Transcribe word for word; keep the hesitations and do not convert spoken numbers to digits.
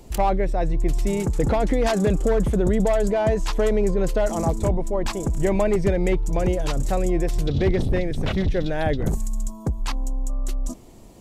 progress. As you can see, the concrete has been poured for the rebars, guys. Framing is going to start on October fourteenth. Your money is going to make money, and I'm telling you, this is the biggest thing. This is the future of Niagara.